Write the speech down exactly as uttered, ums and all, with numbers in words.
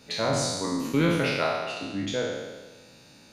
T A S wurden früher verstaatlichte Güter